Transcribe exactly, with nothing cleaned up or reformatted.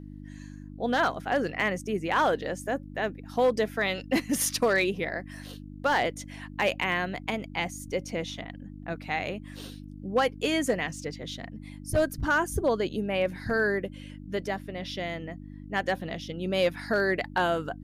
Well, no, if I was an anesthesiologist, that that'd be a whole different story here. But I am an esthetician, okay? What is an esthetician? So it's possible that you may have heard the definition, not definition, you may have heard of